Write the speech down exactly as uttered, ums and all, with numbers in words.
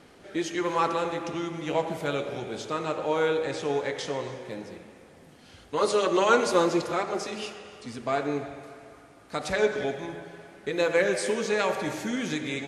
Ist über dem Atlantik drüben die Rockefeller-Gruppe, Standard Oil, Esso, Exxon, kennen Sie. neunzehnhundertneunundzwanzig trat man sich, diese beiden Kartellgruppen, in der Welt so sehr auf die Füße gegen